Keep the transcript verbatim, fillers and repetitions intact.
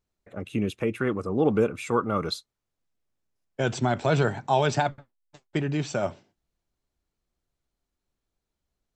on Q News Patriot with a little bit of short notice. It's my pleasure. Always happy to do so.